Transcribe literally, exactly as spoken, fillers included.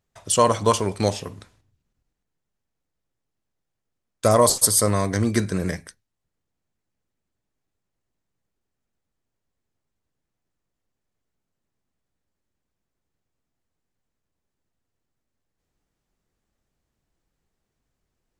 شهر حداشر و12 ده بتاع راس السنة، جميل جدا هناك.